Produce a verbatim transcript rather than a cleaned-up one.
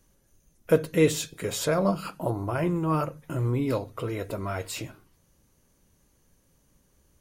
It is gesellich om mei-inoar in miel klear te meitsjen.